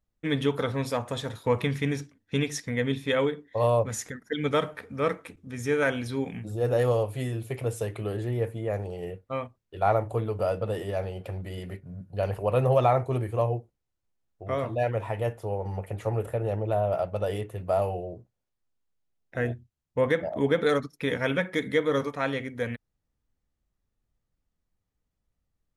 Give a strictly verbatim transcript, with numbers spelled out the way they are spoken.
فيلم الجوكر ألفين وتسعتاشر، خواكين فينيكس فينيكس كان جميل فيه قوي. اه، بس كان فيلم دارك دارك بزيادة عن اللزوم. زيادة، ايوه، في الفكرة السيكولوجية فيه يعني. اه. العالم كله بقى بدأ يعني كان بي بي- يعني ورانا هو العالم كله بيكرهه، وخلاه اه. يعمل حاجات هو ما كانش عمره يتخيل يعملها، بدأ يقتل بقى و... و... ايوه. هو جاب وجاب ايرادات ك- خلي بالك جاب ايرادات عالية جدا.